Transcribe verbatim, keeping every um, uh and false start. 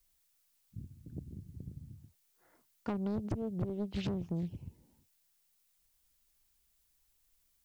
комедия девять жизней